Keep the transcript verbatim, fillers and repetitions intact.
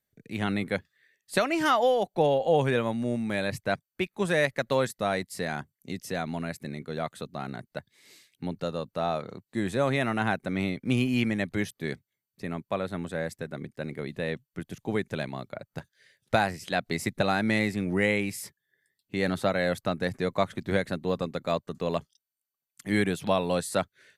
ihan niinkö, se on ihan ok ohjelma mun mielestä. Pikkusen ehkä toistaa itseään, itseään monesti niinkö jaksotaan, että, mutta tota, kyllä se on hieno nähdä, että mihin, mihin ihminen pystyy. Siinä on paljon semmoisia esteitä, mitä niinkö itse ei pystyisi kuvittelemaankaan, että pääsisi läpi. Sitten täällä Amazing Race, hieno sarja, josta on tehty jo kaksikymmentäyhdeksän tuotantokautta tuolla Yhdysvalloissa.